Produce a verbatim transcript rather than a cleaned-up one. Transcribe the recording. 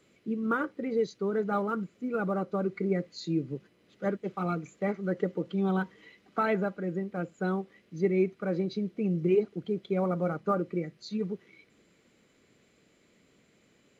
e matrigestoras da ULABC Laboratório Criativo. Espero ter falado certo, daqui a pouquinho ela faz a apresentação direito para a gente entender o que é o Laboratório Criativo.